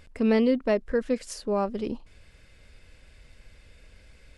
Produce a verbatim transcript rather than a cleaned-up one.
commended by perfect suavity.